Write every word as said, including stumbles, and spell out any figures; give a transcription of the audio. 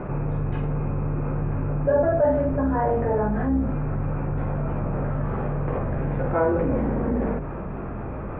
Dapat pansit na kain ka lang, Han. Sakala mo.